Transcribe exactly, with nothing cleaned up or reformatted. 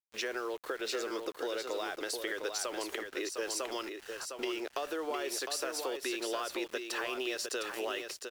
general criticism of the political atmosphere that someone that someone being otherwise successful being lobbied the tiniest of like